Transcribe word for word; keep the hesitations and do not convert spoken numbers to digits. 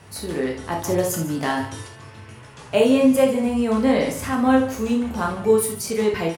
수를 앞질렀습니다. 에이엔제드능이 오늘 삼월 구인 광고 수치를 발표했습니다.